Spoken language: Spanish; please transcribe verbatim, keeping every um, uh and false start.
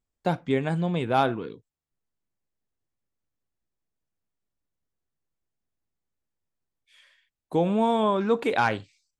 Estas piernas no me da luego. Como lo que hay.